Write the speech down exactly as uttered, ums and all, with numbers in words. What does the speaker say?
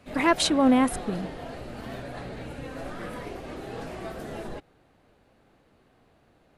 Perhaps she won't ask me.